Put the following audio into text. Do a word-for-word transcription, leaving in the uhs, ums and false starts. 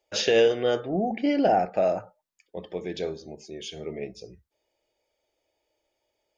się na długie lata — odpowiedział z mocniejszym rumieńcem.